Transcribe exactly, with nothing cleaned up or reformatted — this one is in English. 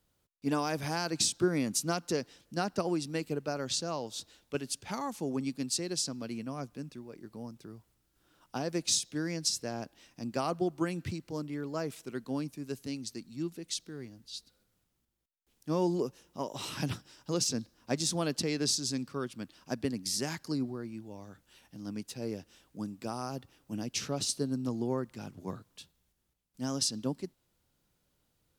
You know, I've had experience, not to not to always make it about ourselves, but it's powerful when you can say to somebody, you know, I've been through what you're going through. I've experienced that, and God will bring people into your life that are going through the things that you've experienced. Oh, oh listen, I just want to tell you this is encouragement. I've been exactly where you are, and let me tell you, when God, when I trusted in the Lord, God worked. Now listen, don't get